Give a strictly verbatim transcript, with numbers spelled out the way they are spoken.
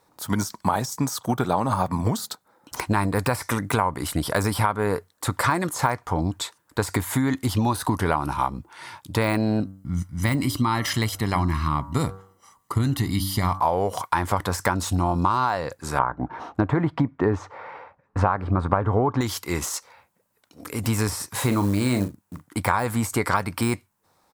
zumindest meistens gute Laune haben musst? Nein, das glaube ich nicht. Also ich habe zu keinem Zeitpunkt das Gefühl, ich muss gute Laune haben. Denn wenn ich mal schlechte Laune habe, könnte ich ja auch einfach das ganz normal sagen. Natürlich gibt es, sage ich mal, sobald Rotlicht ist, dieses Phänomen, egal wie es dir gerade geht,